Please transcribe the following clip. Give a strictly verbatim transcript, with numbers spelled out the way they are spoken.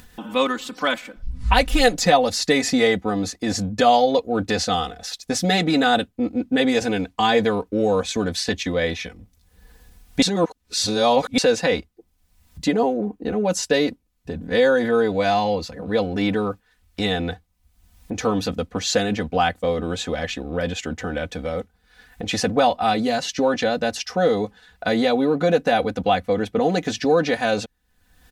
voter suppression. I can't tell if Stacey Abrams is dull or dishonest. This may be not, maybe isn't an either-or sort of situation. So he says, hey, do you know, you know what state did very, very well? It was like a real leader in, in terms of the percentage of black voters who actually registered, turned out to vote. And she said, well, uh, yes, Georgia, that's true. Uh, yeah, we were good at that with the black voters, but only because Georgia has